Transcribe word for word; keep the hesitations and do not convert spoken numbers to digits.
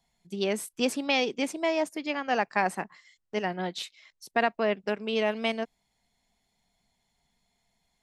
diez, diez y media, diez y media estoy llegando a la casa de la noche. Es para poder dormir al menos